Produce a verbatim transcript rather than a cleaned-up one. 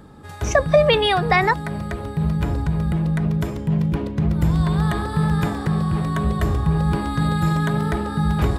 सफल भी नहीं होता ना।